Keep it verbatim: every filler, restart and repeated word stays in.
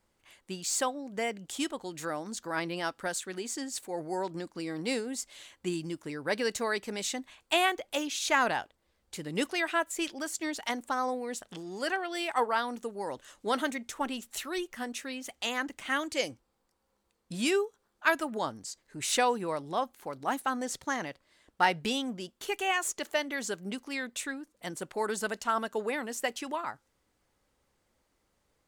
The Soul Dead Cubicle drones grinding out press releases for World Nuclear News, the Nuclear Regulatory Commission, and a shout-out to the Nuclear Hot Seat listeners and followers literally around the world, one hundred twenty-three countries and counting. You are the ones who show your love for life on this planet by being the kick-ass defenders of nuclear truth and supporters of atomic awareness that you are.